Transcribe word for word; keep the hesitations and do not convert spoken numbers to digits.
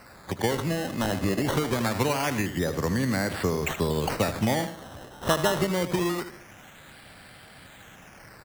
του κόσμου, να γυρίσω για να βρω άλλη διαδρομή, να έρθω στο σταθμό. Φαντάζομαι ότι